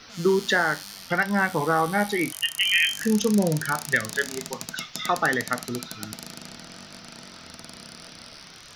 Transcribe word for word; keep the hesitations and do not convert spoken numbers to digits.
ดูจากพนักงานของเราน่าจะอีกครึ่งชั่วโมงครับเดี๋ยวจะมีคนเข้าไปเลยครับคุณลูกค้า